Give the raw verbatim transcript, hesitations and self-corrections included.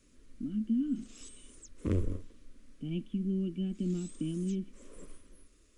My God. Thank you, Lord God, that my family is